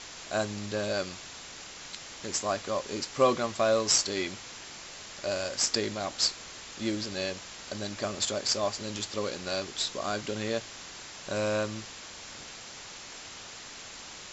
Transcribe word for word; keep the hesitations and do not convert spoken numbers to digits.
and um, it's like oh, it's program files, Steam, uh, Steam apps, username, and then Counter-Strike source, and then just throw it in there, which is what I've done here. Um,